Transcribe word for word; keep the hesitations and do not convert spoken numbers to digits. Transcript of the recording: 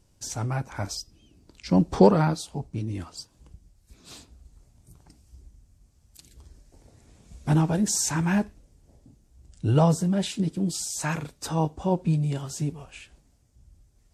صمد هست، چون پر از خب بی نیاز. بنابراین صمد لازمش اینه که اون سر تا پا بی نیازی باشه.